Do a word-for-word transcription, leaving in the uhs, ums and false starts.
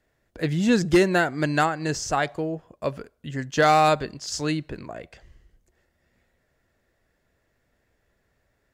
if you just get in that monotonous cycle of your job and sleep and like